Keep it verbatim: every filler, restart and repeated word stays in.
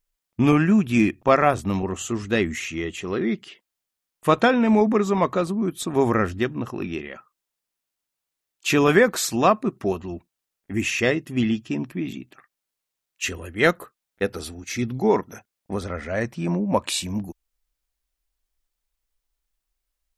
Но люди, по-разному рассуждающие о человеке, фатальным образом оказываются во враждебных лагерях. Человек слаб и подл, вещает великий инквизитор. Человек — это звучит гордо, возражает ему Максим Горький.